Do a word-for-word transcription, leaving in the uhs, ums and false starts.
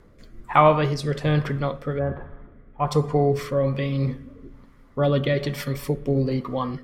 However, his return could not prevent Hartlepool from being relegated from Football League One.